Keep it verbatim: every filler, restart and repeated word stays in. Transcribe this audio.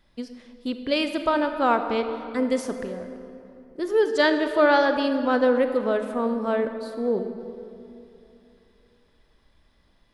he placed upon a carpet and disappeared. This was done before Aladdin's mother recovered from her swoon.